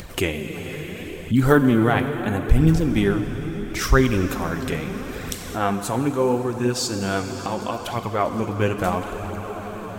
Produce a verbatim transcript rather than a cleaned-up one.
game. You heard me right, an Opinions and Beer trading card game. Um, so I'm going to go over this, and um, I'll, I'll talk about a little bit about